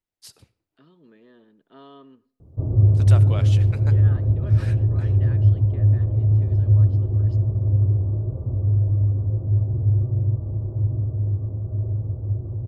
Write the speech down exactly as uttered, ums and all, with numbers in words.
Oh man, um, it's a tough question. Yeah, you know what? I'm trying to actually get back into because I watched the first.